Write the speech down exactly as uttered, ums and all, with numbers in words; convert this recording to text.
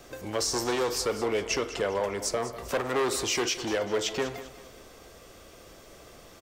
Воссоздается более четкий овал лица, формируются щечки и яблочки.